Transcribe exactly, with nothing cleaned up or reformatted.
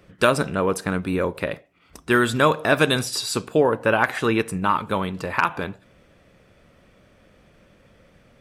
doesn't know it's going to be okay. There is no evidence to support that actually it's not going to happen.